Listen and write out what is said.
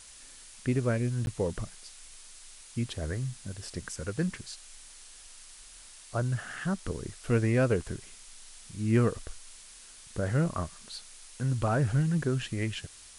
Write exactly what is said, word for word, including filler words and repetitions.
be divided into four parts, each having a distinct set of interests. Unhappily for the other three, Europe, by her arms and by her negotiation,